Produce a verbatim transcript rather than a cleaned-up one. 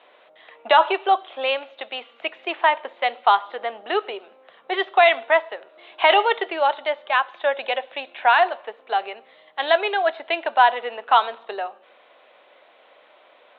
DocuFlow claims to be sixty-five percent faster than Bluebeam, which is quite impressive. Head over to the Autodesk App Store to get a free trial of this plugin, and let me know what you think about it in the comments below.